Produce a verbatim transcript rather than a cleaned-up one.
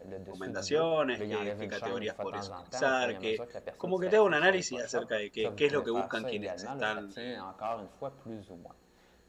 recomendaciones, qué, qué categorías podés utilizar, que, como que te haga un análisis acerca de qué, qué es lo que buscan quienes están